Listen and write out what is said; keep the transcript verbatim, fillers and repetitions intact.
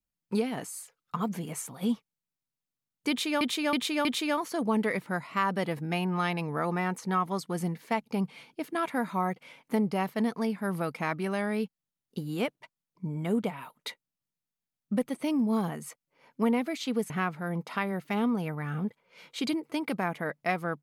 Yes, obviously. Did she, did she, did she, did she also wonder if her habit of mainlining romance novels was infecting, if not her heart, then definitely her vocabulary? Yep, no doubt. But the thing was, whenever she was have her entire family around, she didn't think about her ever